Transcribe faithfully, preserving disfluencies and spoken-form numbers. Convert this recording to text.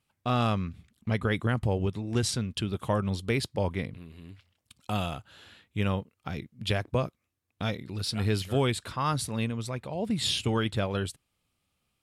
um, my great-grandpa would listen to the Cardinals baseball game. Mm-hmm. Uh, you know, I Jack Buck. I listened oh, to his sure. voice constantly, and it was like all these storytellers